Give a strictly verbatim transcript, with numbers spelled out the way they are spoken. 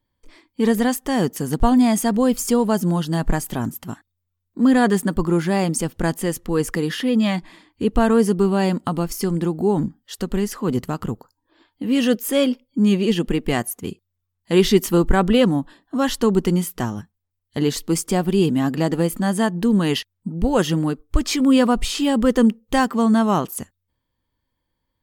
и разрастаются, заполняя собой все возможное пространство. Мы радостно погружаемся в процесс поиска решения и порой забываем обо всем другом, что происходит вокруг. Вижу цель, не вижу препятствий. Решить свою проблему во что бы то ни стало. Лишь спустя время, оглядываясь назад, думаешь: «Боже мой, почему я вообще об этом так волновался?»